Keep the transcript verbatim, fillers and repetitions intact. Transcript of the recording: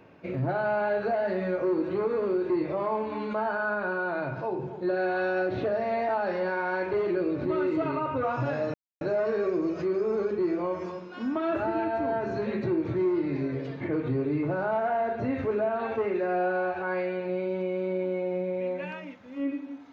هذا الوجود أمة لا شيء يعدل فيه هذا الوجود أمة ما زلت في حجرها طفلا بلا عين